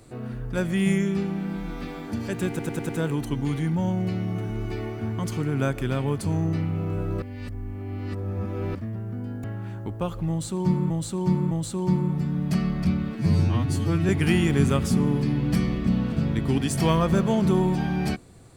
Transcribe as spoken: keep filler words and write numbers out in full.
La ville était à l'autre bout du monde, entre le lac et la rotonde. Au parc Monceau, Monceau, Monceau, entre les grilles et les arceaux, les cours d'histoire avaient bon dos.